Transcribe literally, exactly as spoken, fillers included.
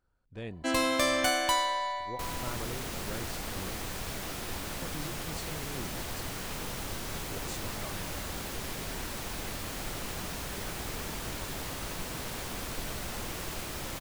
Then, what family a race are? What does it concern you? What's your life?